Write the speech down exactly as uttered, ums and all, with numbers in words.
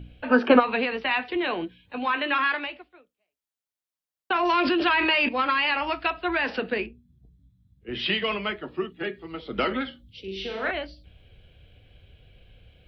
Douglas came over here this afternoon and wanted to know how to make a fruit cake. So long since I made one, I had to look up the recipe. Is she going to make a fruit cake for Mister Douglas? She sure is.